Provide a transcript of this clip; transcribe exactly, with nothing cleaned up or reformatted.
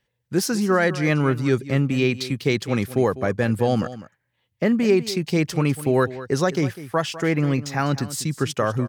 This is your I G N review of N B A two K twenty-four by Ben Vollmer. N B A two K twenty-four is like a frustratingly talented superstar who